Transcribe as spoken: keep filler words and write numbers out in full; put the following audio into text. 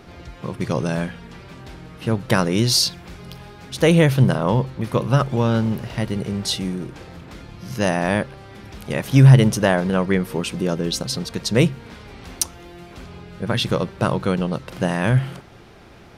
What have we got there? A few old galleys. Stay here for now. We've got that one heading into there. Yeah, if you head into there and then I'll reinforce with the others, that sounds good to me. We've actually got a battle going on up there.